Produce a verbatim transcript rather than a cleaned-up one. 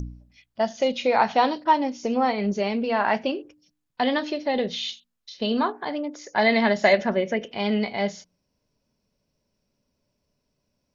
That's so true. I found it kind of similar in Zambia. I think, I don't know if you've heard of Sh Shima. I think it's, I don't know how to say it probably. It's like N S.